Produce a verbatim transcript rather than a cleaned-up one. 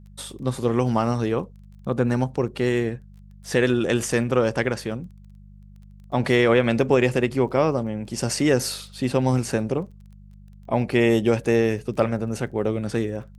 nosotros los humanos, digo. No tenemos por qué ser el, el centro de esta creación. Aunque obviamente podría estar equivocado también. Quizás sí es, sí somos el centro. Aunque yo esté totalmente en desacuerdo con esa idea.